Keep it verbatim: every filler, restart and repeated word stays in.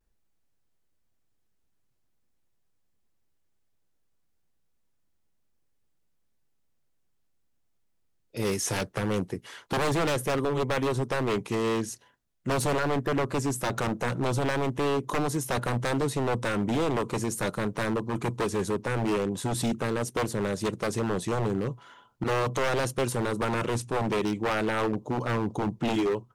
Exactamente. Tú mencionaste algo muy valioso también, que es no solamente lo que se está cantando, no solamente cómo se está cantando, sino también lo que se está cantando, porque pues eso también suscita en las personas ciertas emociones, ¿no? No todas las personas van a responder igual a un, cu- a un cumplido